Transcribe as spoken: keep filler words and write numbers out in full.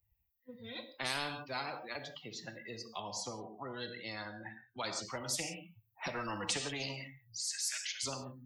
Mm-hmm. And that education is also rooted in white supremacy, heteronormativity, cisgender,